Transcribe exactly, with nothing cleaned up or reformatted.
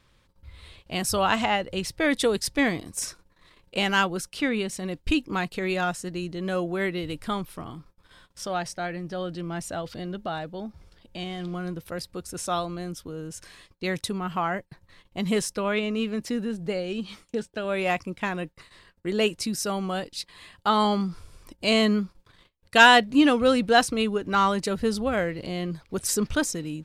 And so I had a spiritual experience, and I was curious, and it piqued my curiosity to know where did it come from. So I started indulging myself in the Bible, and one of the first books of Solomon's was dear to my heart, and his story, and even to this day, his story I can kind of relate to so much. Um, and God, you know, really blessed me with knowledge of his word and with simplicity